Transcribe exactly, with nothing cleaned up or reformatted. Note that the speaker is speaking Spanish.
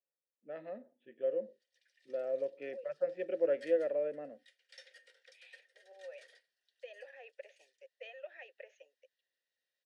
Ajá, sí, claro. La, los que Bueno, pasan siempre por aquí agarrado de mano. bueno, tenlos ahí presentes, tenlos ahí presentes.